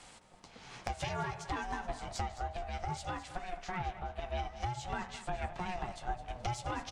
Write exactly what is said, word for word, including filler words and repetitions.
If you write down numbers and says we'll give you this much for your trade, we'll give you this much for your payments, we'll give you this much